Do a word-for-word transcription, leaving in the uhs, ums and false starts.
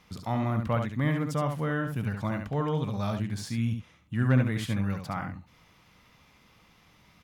online project management software through their client portal that allows you to see your renovation in real time.